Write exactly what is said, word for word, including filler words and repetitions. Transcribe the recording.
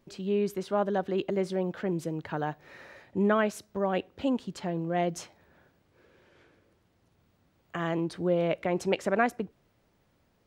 to use this rather lovely alizarin crimson colour. Nice bright pinky tone red. And we're going to mix up a nice big